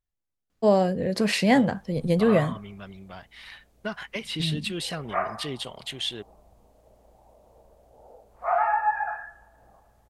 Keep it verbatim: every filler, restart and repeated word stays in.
做呃做实验的，对，研究员。啊，明白明白。那哎，其实嗯，就像你们这种，就是